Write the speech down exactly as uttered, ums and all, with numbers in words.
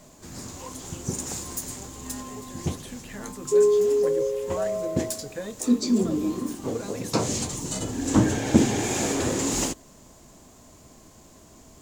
Two carats of veggies when you're frying the mix, okay? So put at least